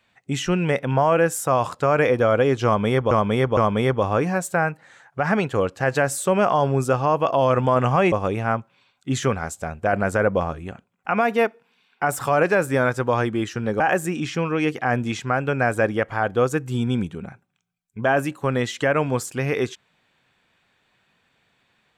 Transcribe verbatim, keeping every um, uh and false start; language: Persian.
ایشون معمار ساختار اداره جامعه جامعه جامعه بهایی هستند و همینطور تجسم آموزه ها و آرمان های بهایی هم ایشون هستند در نظر بهاییان. اما اگه از خارج از دیانت بهایی به ایشون نگاه، بعضی ایشون رو یک اندیشمند و نظریه پرداز دینی میدونن، بعضی کنشگر و مصلح اج...